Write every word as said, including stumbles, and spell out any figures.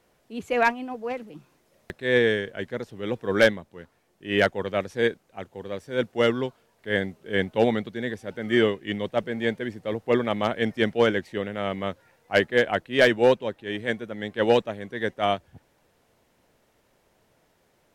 y se van y no vuelven. Que hay que resolver los problemas, pues, y acordarse, acordarse del pueblo, que en, en todo momento tiene que ser atendido y no está pendiente de visitar los pueblos nada más en tiempo de elecciones nada más. Hay que, aquí hay votos, aquí hay gente también que vota, gente que está